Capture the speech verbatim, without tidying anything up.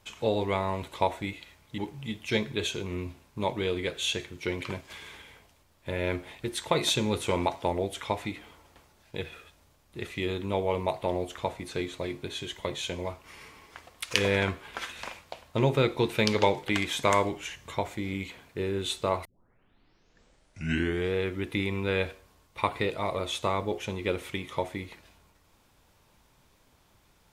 all round coffee. You, you drink this and not really get sick of drinking it. Um, it's quite similar to a McDonald's coffee. If if you know what a McDonald's coffee tastes like, this is quite similar. Um, another good thing about the Starbucks coffee is that you redeem the packet at a Starbucks and you get a free coffee.